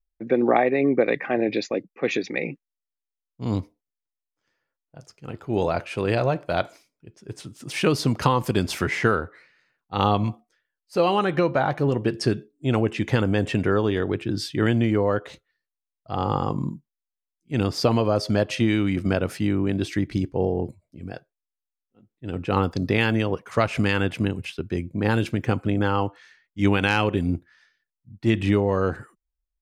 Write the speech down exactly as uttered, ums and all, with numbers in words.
than riding, but it kind of just like pushes me. Mm. That's kind of cool, actually. I like that. It's, it's, it shows some confidence for sure. Um, so I want to go back a little bit to, you know, what you kind of mentioned earlier, which is you're in New York. Um, you know, some of us met you, you've met a few industry people. You met, you know, Jonathan Daniel at Crush Management, which is a big management company now. You went out and did your